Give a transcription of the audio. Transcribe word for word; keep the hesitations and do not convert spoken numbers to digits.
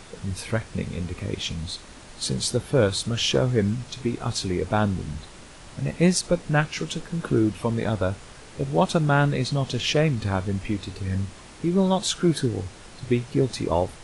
and threatening indications, since the first must show him to be utterly abandoned, and it is but natural to conclude from the other that what a man is not ashamed to have imputed to him, he will not scruple to be guilty of